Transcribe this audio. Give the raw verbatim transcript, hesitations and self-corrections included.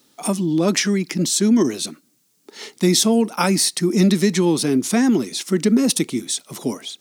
of luxury consumerism. They sold ice to individuals and families for domestic use, of course,